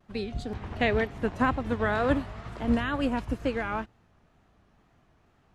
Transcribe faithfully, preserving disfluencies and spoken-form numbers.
Beach. Okay, we're at the top of the road, and now we have to figure out